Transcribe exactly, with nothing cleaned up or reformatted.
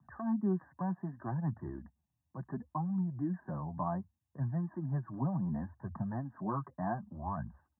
tried to express his gratitude, but could only do so by evincing his willingness to commence work at once.